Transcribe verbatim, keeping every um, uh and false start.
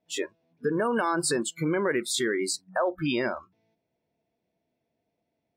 The No Nonsense Commemorative Series, L P M.